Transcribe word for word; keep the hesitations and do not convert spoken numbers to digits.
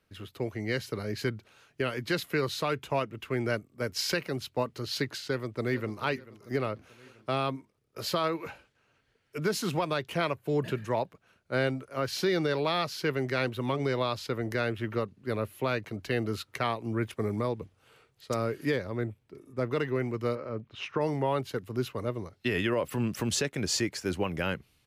He was talking yesterday. He said, you know, it just feels so tight between that, that second spot to sixth, seventh, and even eighth, you know. Um, so this is one they can't afford to drop. And I see in their last seven games, among their last seven games, you've got, you know, flag contenders, Carlton, Richmond and Melbourne. So, yeah, I mean, they've got to go in with a, a strong mindset for this one, haven't they? Yeah, you're right. From from second to sixth, there's one game.